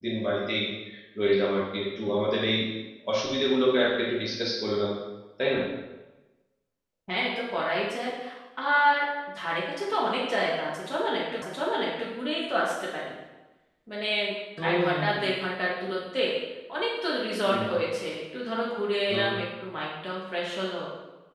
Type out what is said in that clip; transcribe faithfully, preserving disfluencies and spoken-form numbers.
দিন বাড়িতেই রইলাম আর কি, একটু আমাদের এই অসুবিধাগুলোকে আর কি একটু ডিসকাস করলাম, তাই না? হ্যাঁ, এটা করাই যায়। আর ধারে কাছে তো অনেক জায়গা আছে, চলো না একটু চলো না একটু ঘুরেই তো আসতে পারি। মানে এক ঘন্টা হুম। দেড় ঘন্টার দূরত্বে অনেক তো রিসর্ট হুম। হয়েছে, একটু ধরো ঘুরে হুম। এলাম, একটু মাইন্ডটাও ফ্রেশ হলো।